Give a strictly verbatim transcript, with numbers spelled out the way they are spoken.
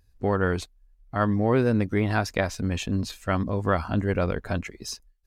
borders are more than the greenhouse gas emissions from over one hundred other countries.